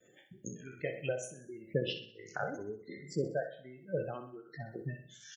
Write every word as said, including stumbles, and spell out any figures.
it will get less than the inflation rate. So it's actually a downward kind of thing.